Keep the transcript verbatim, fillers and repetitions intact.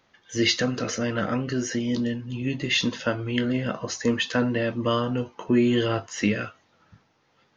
Sie stammt aus einer angesehenen jüdischen Familie aus dem Stand der Banu Qurayza.